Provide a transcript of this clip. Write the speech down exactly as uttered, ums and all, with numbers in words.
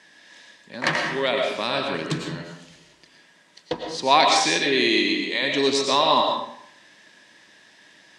And four out of five right there. Swatch City, Angela Stahl.